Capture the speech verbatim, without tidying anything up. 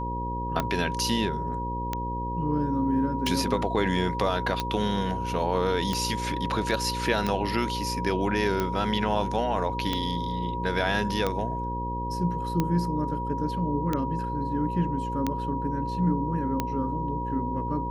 un penalty. Euh... Ouais, non, mais là, je sais pas pourquoi il lui met pas un carton. Genre, euh, il, siffle, il préfère siffler un hors-jeu qui s'est déroulé euh, vingt mille ans avant alors qu'il n'avait rien dit avant. C'est pour sauver son interprétation. En gros, l'arbitre se dit ok, je me suis fait avoir sur le penalty, mais au moins il y avait hors-jeu avant, donc euh, on va pas